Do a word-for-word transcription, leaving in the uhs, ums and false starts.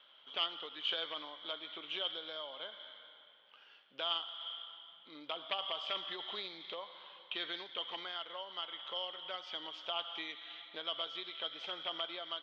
tanto dicevano la liturgia delle ore, da, dal Papa San Pio V, che è venuto con me a Roma, ricorda, siamo stati nella Basilica di Santa Maria Maggiore,